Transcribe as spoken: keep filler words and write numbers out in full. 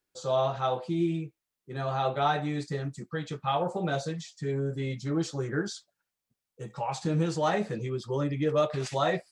saw how he, you know, how God used him to preach a powerful message to the Jewish leaders. It cost him his life, and he was willing to give up his life